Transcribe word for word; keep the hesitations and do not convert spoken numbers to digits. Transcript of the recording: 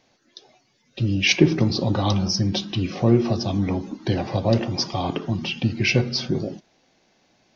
Die Stiftungsorgane sind die Vollversammlung, der Verwaltungsrat und die Geschäftsführung.